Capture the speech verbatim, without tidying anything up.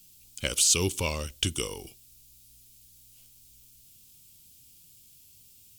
have so far to go.